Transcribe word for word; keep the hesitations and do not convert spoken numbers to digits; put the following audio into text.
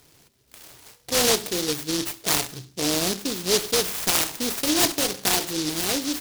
por aqueles vinte e quatro pontos, você sabe que sem apertar demais